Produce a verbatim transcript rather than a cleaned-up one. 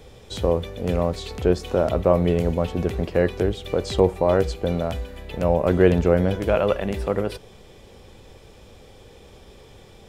So, you know, it's just uh, about meeting a bunch of different characters, but so far it's been, uh, you know, a great enjoyment. We got any sort of a